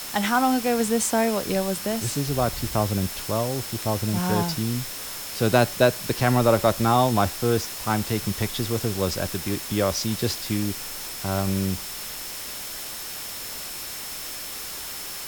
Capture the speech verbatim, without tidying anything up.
And how long ago was this? Sorry, what year was this? This is about two thousand twelve, two thousand thirteen. Wow. So that, that the camera that I've got now, my first time taking pictures with it was at the B R C, just to um,